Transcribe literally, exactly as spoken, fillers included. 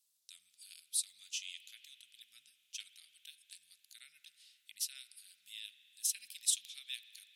සමාජීය කටයුතු පිළිබඳ ජනතාවට දැනුවත් කරන්නට. ඒ නිසා මේ සැලකිලි ස්වභාවයක්